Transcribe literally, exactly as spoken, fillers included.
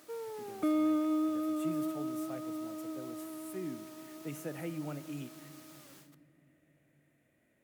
begins to make a difference. Jesus told the disciples once that there was food. They said, hey, you want to eat?